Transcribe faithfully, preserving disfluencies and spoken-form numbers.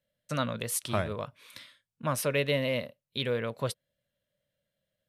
なのでスキー部は、はい、まあそれでねいろいろこ